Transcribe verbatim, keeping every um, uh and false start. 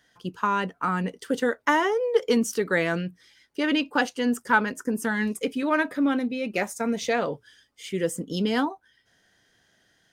Pod on Twitter and Instagram. If you have any questions, comments, concerns, if you want to come on and be a guest on the show, shoot us an email.